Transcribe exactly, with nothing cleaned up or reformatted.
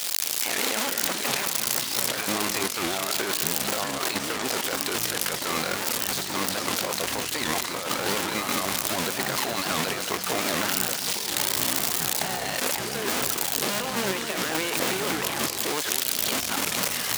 Någonting som jag inte har sett utvecklas under systemet eller det blir någon modifikation händer i stort gånger med